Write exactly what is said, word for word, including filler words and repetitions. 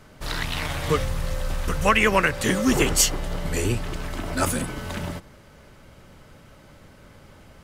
But, but what do you want to do with it? Me? Nothing.